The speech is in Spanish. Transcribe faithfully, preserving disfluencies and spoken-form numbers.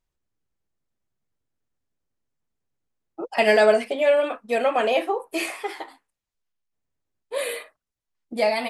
Bueno, la verdad es que yo no, yo no manejo, ya gané.